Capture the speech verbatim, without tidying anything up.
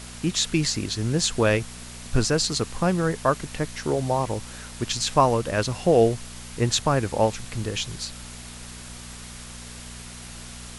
Each species, in this way, possesses a primary architectural model which is followed as a whole in spite of altered conditions.